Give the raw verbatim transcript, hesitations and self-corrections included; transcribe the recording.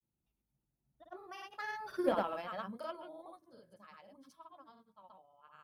แล้วมึงไม่ตั้งเผื่อไว้ล่ะ มึงก็รู้ว่ามึง จะฉายแล้วมึงชอบ นอน ต่ออะ